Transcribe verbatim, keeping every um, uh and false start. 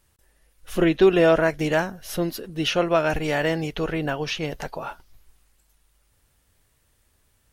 Fruitu lehorrak dira zuntz disolbagarriaren iturri nagusietakoa.